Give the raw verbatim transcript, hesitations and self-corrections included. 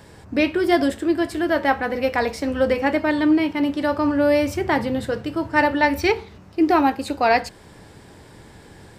বেটু যা দুষ্টুমি করছিল তাতে আপনাদেরকে কালেকশনগুলো দেখাতে পারলাম না এখানে কি রকম রয়েছে, তার জন্য সত্যি খুব খারাপ লাগছে, কিন্তু আমার কিছু করার